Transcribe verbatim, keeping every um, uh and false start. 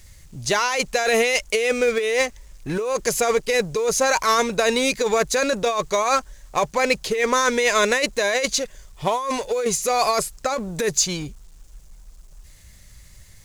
जाहि तरहे एमवे लोक सबके दोसर आमदनीक वचन दऽ कऽ अपन खेमामे अनैत अछि, हम ओहिसँ स्तब्ध छी।